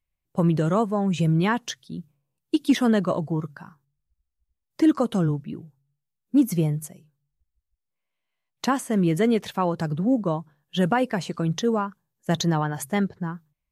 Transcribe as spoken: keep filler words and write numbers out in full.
pomidorową, ziemniaczki i kiszonego ogórka. Tylko to lubił. Nic więcej. Czasem jedzenie trwało tak długo, że bajka się kończyła, zaczynała następna